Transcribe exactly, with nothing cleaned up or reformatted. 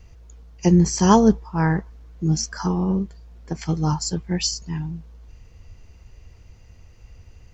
And the solid part was called the Philosopher's Stone.